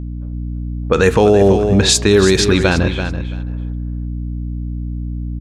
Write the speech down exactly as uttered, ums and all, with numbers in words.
but they've all mysteriously vanished.